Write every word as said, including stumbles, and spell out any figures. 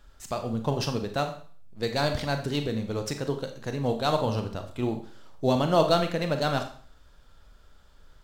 הוא מקום ראשון בביתר, וגם מבחינת דריבלים ולהוציא כדור קדימה הוא גם מקום ראשון בביתר. כאילו, הוא המנוע גם מקדימה, גם